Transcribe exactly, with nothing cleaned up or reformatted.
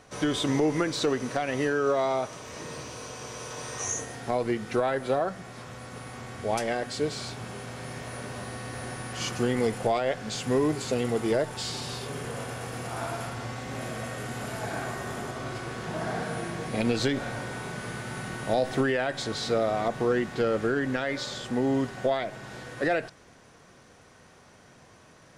do some movements so we can kind of hear uh, how the drives are. Y-axis, extremely quiet and smooth, same with the X. And the Z. All three axes uh, operate uh, very nice, smooth, quiet. I got a